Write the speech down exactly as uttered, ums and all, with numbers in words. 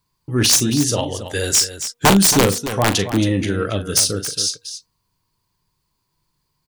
oversees all of this? Who's the project manager of the circus?